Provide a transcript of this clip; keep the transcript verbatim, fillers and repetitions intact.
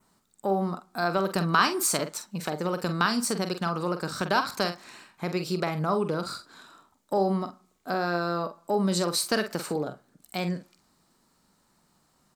om uh, welke mindset, in feite welke mindset heb ik nodig, welke gedachten heb ik hierbij nodig om, uh, om mezelf sterk te voelen. En